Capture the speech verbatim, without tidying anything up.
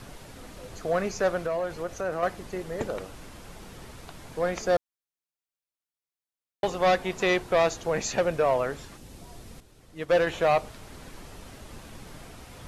Twenty-seven dollars. What's that hockey tape made of? Twenty-seven. Rolls of hockey tape cost twenty-seven dollars. You better shop.